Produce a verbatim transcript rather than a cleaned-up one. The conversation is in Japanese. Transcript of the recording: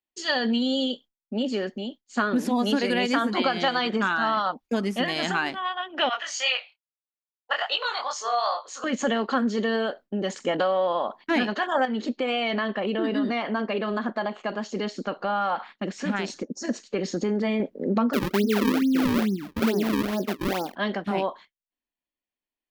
にじゅうに、にじゅうに、さん、そう、それぐらいですね。にじゅうに、さんとかじゃないですか。はい、そうですね。なんかそんな、はい。なんか私、なんか今でこそ、すごいそれを感じるんですけど、はい。なんかカナダに来て、なんかいろいろね、なんかいろんな働き方してる人とか、なんかスーはい。ツしてスーツ着てる人全然、バンクーバー全然いるんですけどね。うん。とか、なんかはい。こう